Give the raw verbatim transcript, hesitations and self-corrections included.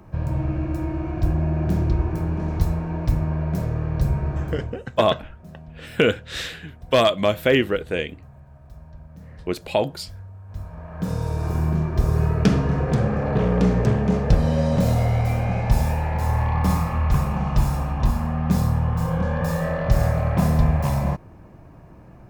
but but my favourite thing was Pogs.